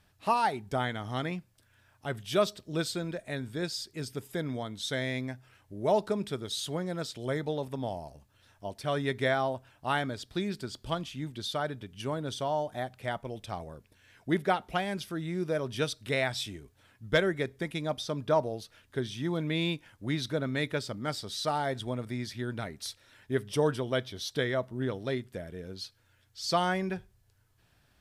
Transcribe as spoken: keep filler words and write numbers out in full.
Hi, Dinah Honey. I've just listened, and this is the thin one saying, welcome to the swingin'est label of them all. I'll tell you, gal, I am as pleased as punch you've decided to join us all at Capitol Tower. We've got plans for you that'll just gas you. Better get thinking up some doubles, because you and me, we's gonna make us a mess of sides one of these here nights. If George'll let you stay up real late, that is. Signed,